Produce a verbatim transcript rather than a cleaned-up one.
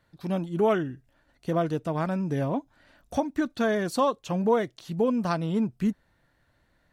년 일월 개발됐다고 하는데요. 컴퓨터에서 정보의 기본 단위인 빗